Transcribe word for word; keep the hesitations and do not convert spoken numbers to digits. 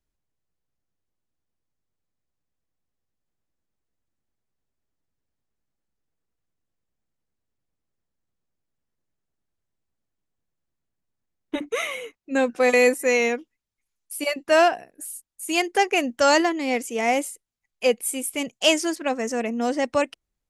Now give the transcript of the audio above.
No puede ser. Siento, siento que en todas las universidades existen esos profesores. No sé por qué.